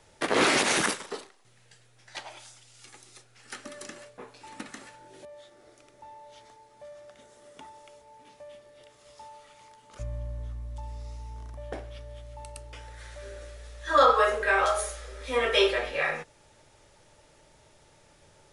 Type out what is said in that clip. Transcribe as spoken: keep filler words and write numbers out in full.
Hello boys and girls, Hannah Baker here.